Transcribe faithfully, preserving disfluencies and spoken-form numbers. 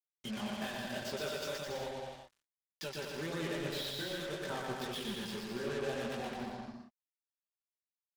You know, and, and so that's like, well, does it really, in the spirit of the competition, is it really that important